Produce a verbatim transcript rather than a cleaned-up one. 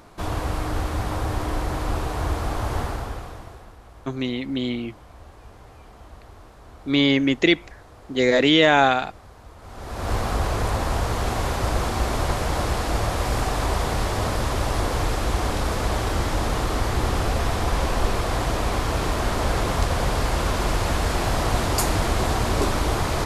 Mi, mi, mi, mi trip llegaría